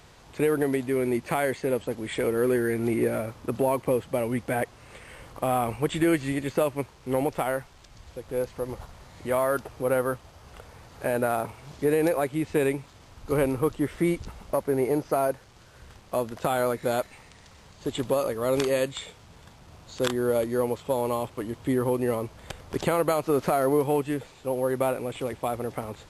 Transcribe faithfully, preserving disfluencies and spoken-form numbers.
Today we're going to be doing the tire sit-ups like we showed earlier in the uh, the blog post about a week back. Uh, what you do is you get yourself a normal tire like this from a yard, whatever, and uh, get in it like he's sitting. Go ahead and hook your feet up in the inside of the tire like that. Sit your butt like right on the edge, so you're uh, you're almost falling off, but your feet are holding you on. The counterbalance of the tire will hold you, so don't worry about it unless you're like five hundred pounds.